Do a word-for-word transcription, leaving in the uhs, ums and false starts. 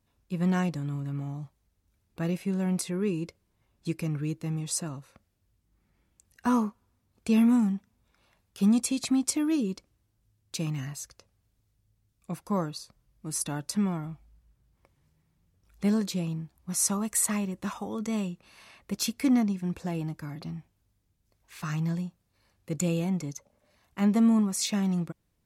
Even I don't know them all. But if you learn to read, you can read them yourself. Oh, dear Moon, can you teach me to read? Jane asked. Of course. We'll start tomorrow. Little Jane was so excited the whole day that she could not even play in the garden. Finally, the day ended, and the moon was shining bright.